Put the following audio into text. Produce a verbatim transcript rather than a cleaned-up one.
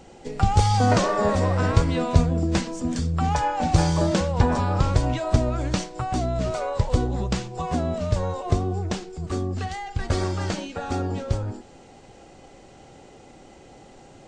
Oh, I'm yours. Oh, I'm yours. Oh, oh, baby, do you believe I'm yours?